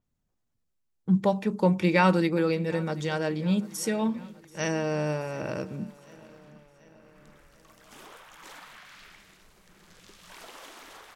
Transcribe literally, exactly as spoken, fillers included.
Un po' più complicato di quello che mi ero immaginata all'inizio. Eh,